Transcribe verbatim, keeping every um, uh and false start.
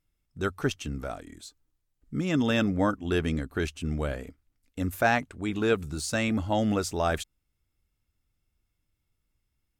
They're Christian values. Me and Lynn weren't living a Christian way. In fact, we lived the same homeless life.